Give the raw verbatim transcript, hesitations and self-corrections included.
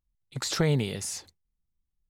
extraneous